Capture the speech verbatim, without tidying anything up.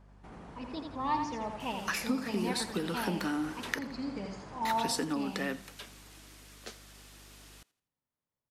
Allwch chi, os gwylwch yn dda, eich presenoldeb